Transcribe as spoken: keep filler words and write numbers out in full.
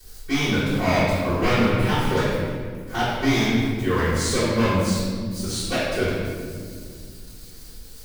being at heart a Roman Catholic, had been, during some months, suspected